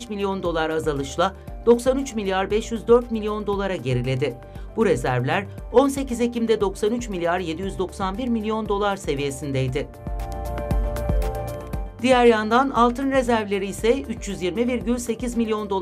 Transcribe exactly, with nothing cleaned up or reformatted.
milyon dolar azalışla doksan üç milyar beş yüz dört milyon dolara geriledi. Bu rezervler on sekiz Ekim'de doksan üç milyar yedi yüz doksan bir milyon dolar seviyesindeydi. Diğer yandan altın rezervleri ise üç yüz yirmi virgül sekiz milyon dolar